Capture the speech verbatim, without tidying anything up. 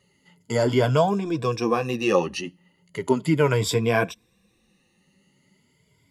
e agli anonimi Don Giovanni di oggi, che continuano a insegnarci